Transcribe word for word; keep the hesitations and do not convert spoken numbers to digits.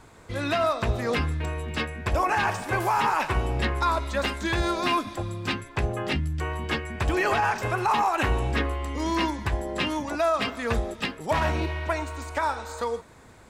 Love you. Don't ask me why, I just do. Do you ask the Lord who, who love you? Why he paints the sky so